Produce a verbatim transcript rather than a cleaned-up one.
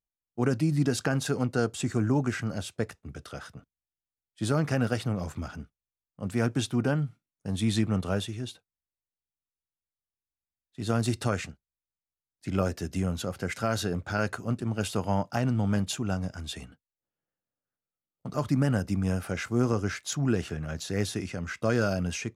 oder die, die das Ganze unter psychologischen Aspekten betrachten. Sie sollen keine Rechnung aufmachen. Und wie alt bist du dann, wenn sie siebenunddreißig ist? Sie sollen sich täuschen. Die Leute, die uns auf der Straße, im Park und im Restaurant einen Moment zu lange ansehen. Und auch die Männer, die mir verschwörerisch zulächeln, als säße ich am Steuer eines schicken